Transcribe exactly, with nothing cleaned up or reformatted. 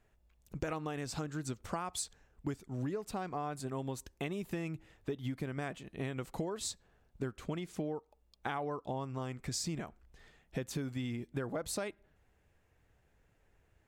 BetOnline has hundreds of props with real-time odds and almost anything that you can imagine. And of course, their twenty-four hour online casino. Head to the their website,